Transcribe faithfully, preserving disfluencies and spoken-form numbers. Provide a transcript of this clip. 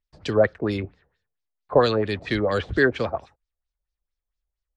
directly correlated to our spiritual health.